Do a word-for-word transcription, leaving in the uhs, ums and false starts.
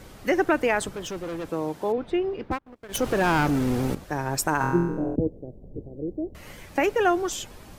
Δεν θα πλατιάσω περισσότερο για το coaching, υπάρχουν περισσότερα τα, στα podcast που θα βρείτε. Θα ήθελα όμως